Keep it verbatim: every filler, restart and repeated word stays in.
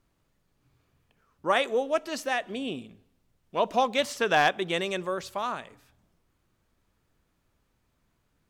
Right? Well, what does that mean? Well, Paul gets to that beginning in verse five.